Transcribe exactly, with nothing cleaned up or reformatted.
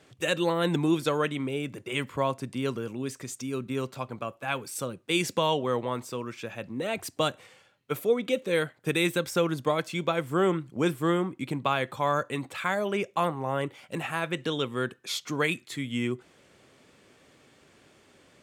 deadline, the moves already made, the David Peralta deal, the Luis Castillo deal, talking about that with Sully Baseball, where Juan Soto should head next. But before we get there, today's episode is brought to you by Vroom. With Vroom, you can buy a car entirely online and have it delivered straight to you.